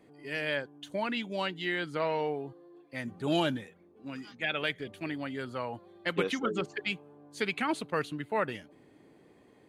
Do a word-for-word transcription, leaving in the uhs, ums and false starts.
Yeah, twenty-one years old and doing it when you got elected at twenty-one years old. And but yes, you was a city city council person before then.